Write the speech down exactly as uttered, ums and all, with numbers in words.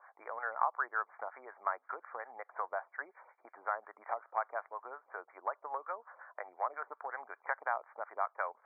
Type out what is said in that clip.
The owner and operator of Snuffy is my good friend, Nick Silvestri. He designed the Detox Podcast logos, so if you like the logo and you want to go support him, go check it out at snuffy dot co.